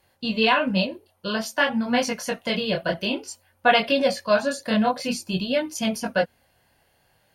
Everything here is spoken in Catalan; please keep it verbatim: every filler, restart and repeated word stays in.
Idealment, l'Estat només acceptaria patents per a aquelles coses que no existirien sense patents.